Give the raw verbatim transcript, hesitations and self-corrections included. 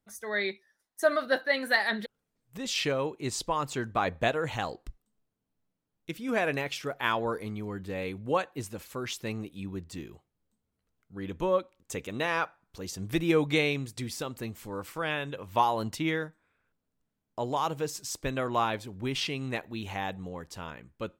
story. Some of the things that I'm just... This show is sponsored by BetterHelp. If you had an extra hour in your day, what is the first thing that you would do? Read a book, take a nap, play some video games, do something for a friend, volunteer. A lot of us spend our lives wishing that we had more time, but